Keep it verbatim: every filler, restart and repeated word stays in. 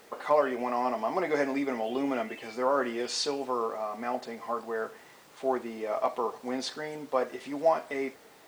what color you want on them. I'm going to go ahead and leave them aluminum because there already is silver uh, mounting hardware for the uh, upper windscreen, but if you want a